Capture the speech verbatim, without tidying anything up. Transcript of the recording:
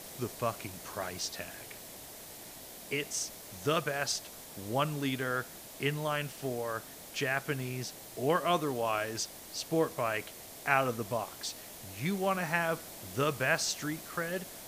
the fucking price tag. It's the best one liter inline four, Japanese or otherwise, sport bike out of the box. You want to have the best street cred?